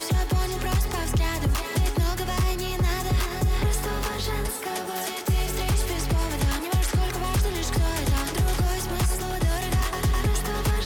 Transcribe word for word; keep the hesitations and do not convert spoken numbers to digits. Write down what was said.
Все понял просто по взгляду, ведь многого не надо. Простого женского, цветы встреч без повода. Не важно сколько, важно лишь кто это. Другой смысл дорого. Простого